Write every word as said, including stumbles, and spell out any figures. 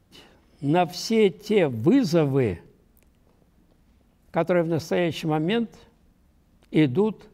на все те вызовы, которые в настоящий момент идут